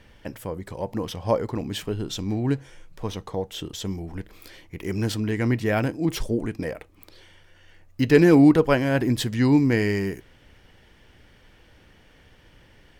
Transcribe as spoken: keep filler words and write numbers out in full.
for at vi kan opnå så høj økonomisk frihed som muligt på så kort tid som muligt. Et emne, som ligger mit hjerte utroligt nært. I denne her uge, der bringer jeg et interview med